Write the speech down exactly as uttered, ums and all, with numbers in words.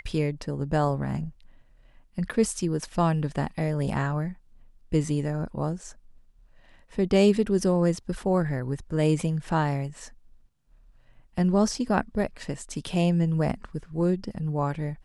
peered till the bell rang, and Christy was fond of that early hour, busy though it was, for David was always before her with blazing fires. And while she got breakfast he came and went with wood and water